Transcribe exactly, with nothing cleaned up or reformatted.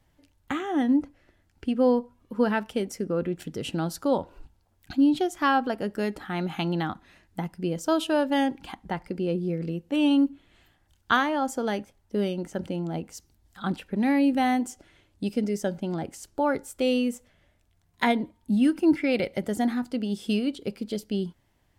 and people who have kids who go to traditional school. And you just have like a good time hanging out. That could be a social event. That could be a yearly thing. I also like doing something like entrepreneur events. You can do something like sports days. And you can create it. It doesn't have to be huge. It could just be